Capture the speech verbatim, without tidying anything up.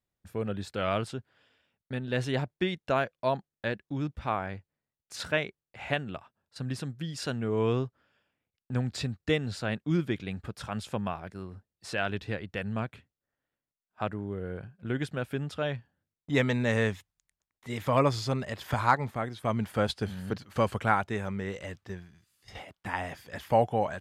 forunderlig størrelse. Men Lasse, jeg har bedt dig om at udpege tre handler, som ligesom viser noget, nogle tendenser, en udvikling på transfermarkedet, særligt her i Danmark. Har du øh, lykkes med at finde tre? Jamen, øh, det forholder sig sådan, at Verhagen faktisk var min første, mm. for, for at forklare det her med, at, øh, der er, at foregår, at